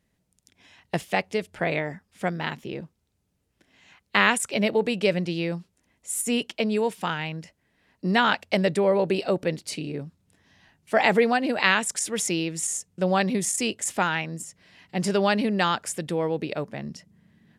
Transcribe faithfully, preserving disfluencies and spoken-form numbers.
Effective prayer from Matthew. Ask and it will be given to you. Seek and you will find. Knock and the door will be opened to you. For everyone who asks receives, the one who seeks finds, and to the one who knocks the door will be opened.